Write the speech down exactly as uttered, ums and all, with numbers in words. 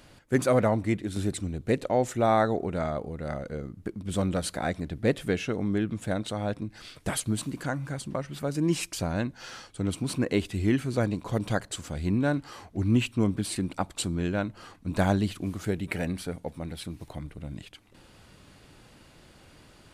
Wenn es aber darum geht, ist es jetzt nur eine Bettauflage oder, oder äh, b- besonders geeignete Bettwäsche, um Milben fernzuhalten, das müssen die Krankenkassen beispielsweise nicht zahlen, sondern es muss eine echte Hilfe sein, den Kontakt zu verhindern und nicht nur ein bisschen abzumildern. Und da liegt ungefähr die Grenze, ob man das nun bekommt oder nicht.